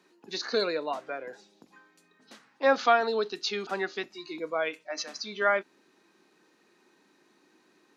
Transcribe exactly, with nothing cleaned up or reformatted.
which is clearly a lot better. And finally, with the two hundred fifty gigabyte S S D drive,